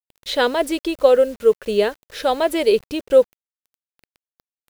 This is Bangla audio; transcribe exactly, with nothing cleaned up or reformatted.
সামাজিকীকরণ প্রক্রিয়া সমাজের একটি প্রক্রিয়া।